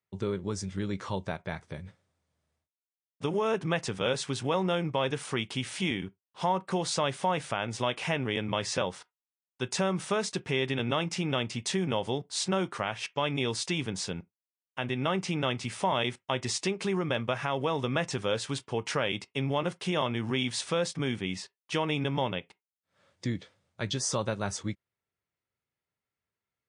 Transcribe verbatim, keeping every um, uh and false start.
although it wasn't really called that back then. The word metaverse was well known by the freaky few, hardcore sci-fi fans like Henry and myself. The term first appeared in a nineteen ninety-two novel, Snow Crash, by Neal Stephenson. And in nineteen ninety-five, I distinctly remember how well the metaverse was portrayed in one of Keanu Reeves' first movies, Johnny Mnemonic. Dude, I just saw that last week.